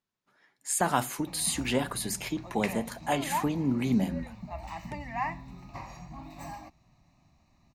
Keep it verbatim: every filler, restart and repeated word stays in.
Sarah Foot suggère que ce script pourrait être Ælfwine lui-même.